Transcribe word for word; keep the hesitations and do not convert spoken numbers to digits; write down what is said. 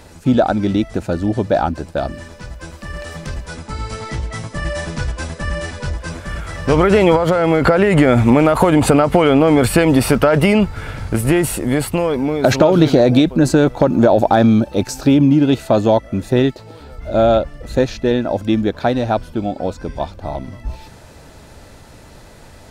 viele angelegte Versuche beerntet werden. Добрый день, уважаемые коллеги. Мы находимся на поле номер семьдесят один. Здесь весной мы... Erstaunliche Ergebnisse konnten wir auf einem extrem niedrig versorgten Feld äh, feststellen, auf dem wir keine Herbstdüngung ausgebracht haben.